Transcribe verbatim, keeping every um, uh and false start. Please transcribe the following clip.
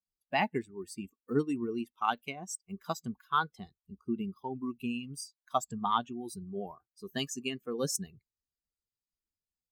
Backers will receive early release podcasts and custom content, including homebrew games, custom modules, and more. So thanks again for listening.